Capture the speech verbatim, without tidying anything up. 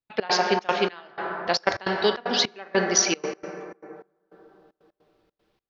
plaça fins al final, descartant tota possible rendició.